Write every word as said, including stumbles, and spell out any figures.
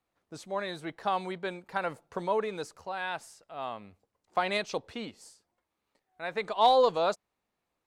This morning as we come, we've been kind of promoting this class, um, Financial Peace. And I think all of us